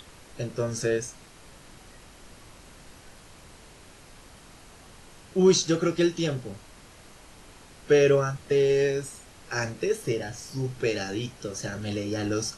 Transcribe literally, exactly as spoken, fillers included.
Entonces... Uy, yo creo que el tiempo. Pero antes... Antes era súper adicto, o sea, me leía los